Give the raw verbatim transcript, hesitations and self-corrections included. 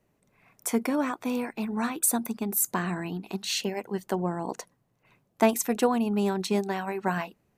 to go out there and write something inspiring and share it with the world. Thanks for joining me on Jen Lowry Write.